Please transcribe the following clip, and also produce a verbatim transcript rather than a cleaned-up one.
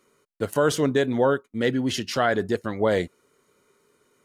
The first one didn't work. Maybe we should try it a different way.